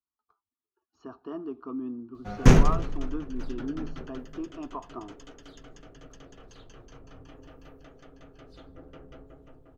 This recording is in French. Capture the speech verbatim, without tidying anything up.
Certaines des communes bruxelloises sont devenues des municipalités importantes.